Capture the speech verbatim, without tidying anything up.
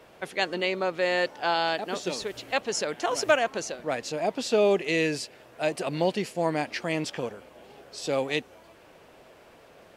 I forgot the name of it. Uh, Episode. No, switch. Episode. Tell right. us about Episode. Right. So Episode is uh, it's a multi-format transcoder. So it